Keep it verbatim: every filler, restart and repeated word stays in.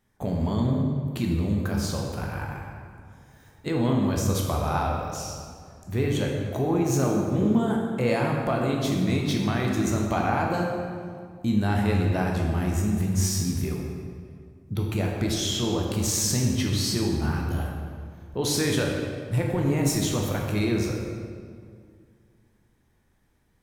com mão que nunca soltará. Eu amo estas palavras. Veja, coisa alguma é aparentemente mais desamparada e na realidade mais invencível do que a pessoa que sente o seu nada, ou seja, reconhece sua fraqueza,